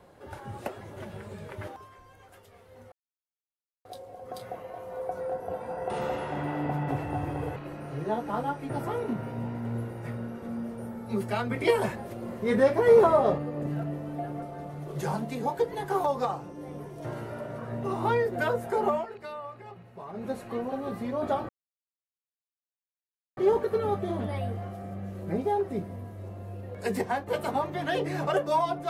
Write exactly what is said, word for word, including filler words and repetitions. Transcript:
ताला की कसम, मुस्कान बिटिया ये देख रही हो, जानती हो कितने का होगा? पाँच दस करोड़ का होगा। पाँच दस करोड़ में जीरो जानती हो कितने होते हैं? नहीं, नहीं जानती? जानते तो हम भी नहीं। अरे बहुत